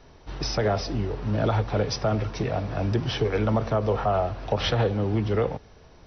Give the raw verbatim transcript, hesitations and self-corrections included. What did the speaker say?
isagaas iyo meelaha kale standardkii aan aan dib u soo celino marka hadda waxa qorshaha inuu jiro